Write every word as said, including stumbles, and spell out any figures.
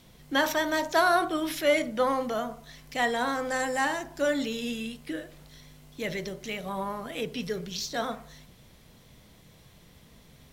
Ma femme a tant bouffé de bonbons qu'elle en a la colique. Il y avait d'Ocléron et puis d'Aubisson.